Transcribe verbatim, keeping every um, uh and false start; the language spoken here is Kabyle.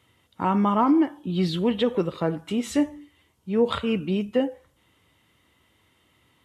Ɛamṛam yezweǧ akked xalti-s Yuxibid.